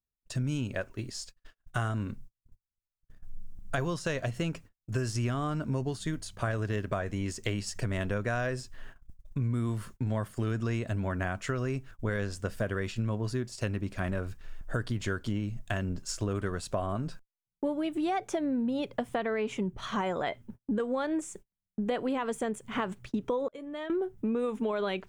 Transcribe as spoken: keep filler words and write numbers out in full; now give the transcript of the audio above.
to me at least. Um, I will say, I think the Xeon mobile suits piloted by these Ace Commando guys move more fluidly and more naturally, whereas the Federation mobile suits tend to be kind of herky-jerky and slow to respond. Well, we've yet to meet a Federation pilot. The ones that we have a sense have people in them move more like